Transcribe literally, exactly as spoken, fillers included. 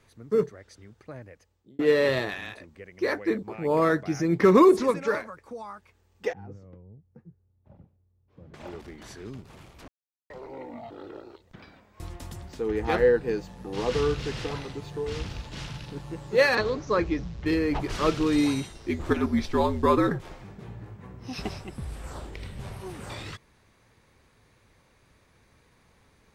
Drax's new planet. Yeah, Captain Quark is in cahoots with Drax. Quark. Gas. No, but it will be soon. So he hired yep. his brother to come and destroy us? Yeah, it looks like his big, ugly, incredibly strong brother.